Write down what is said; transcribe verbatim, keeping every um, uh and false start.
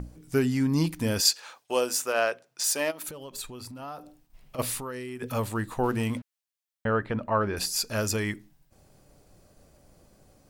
The uniqueness was that Sam Phillips was not afraid of recording American artists as a